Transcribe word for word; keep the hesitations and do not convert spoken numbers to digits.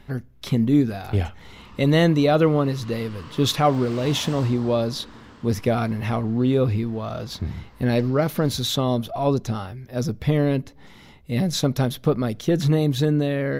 can do that. Yeah. And then the other one is David, just how relational he was with God and how real he was. Mm-hmm. And I reference the Psalms all the time as a parent, and sometimes put my kids' names in there